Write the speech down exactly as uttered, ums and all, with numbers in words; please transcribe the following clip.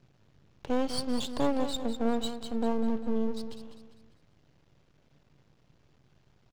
Песня «Что вы сосносите, дом Нурминский».